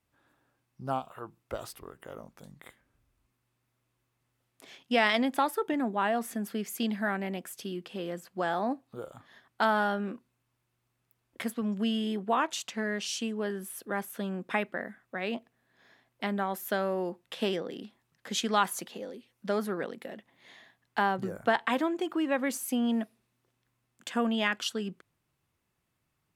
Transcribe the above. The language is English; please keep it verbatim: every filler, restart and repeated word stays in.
not her best work, I don't think. Yeah, and it's also been a while since we've seen her on N X T U K as well. Yeah. Um, because when we watched her, she was wrestling Piper, right? And also Kaylee, because she lost to Kaylee. Those were really good. Um, yeah. But I don't think we've ever seen Toni actually